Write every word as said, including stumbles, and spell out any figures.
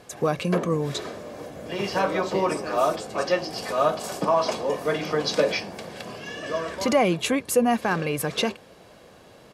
working abroad. Please have your boarding card, identity card and passport ready for inspection. Today, troops and their families are checking